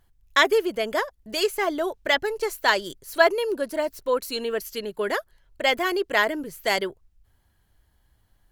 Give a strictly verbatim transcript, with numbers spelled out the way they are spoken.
అదేవిధంగా దేశాల్లో ప్రపంచ స్థాయి స్వర్ణిమ్ గుజరాత్ స్పోర్ట్స్ యూనివర్సిటీని కూడా ప్రధాని ప్రారంభిస్తారు.